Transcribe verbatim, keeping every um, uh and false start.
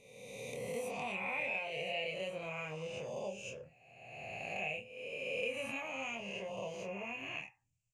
It's not right out here. It doesn't align with your culture. It is not align with your culture. Why not?